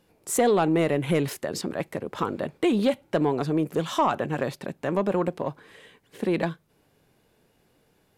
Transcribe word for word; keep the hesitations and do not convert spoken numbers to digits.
sällan mer än hälften som räcker upp handen. Det är jättemånga som inte vill ha den här rösträtten. Vad beror det på, Frida?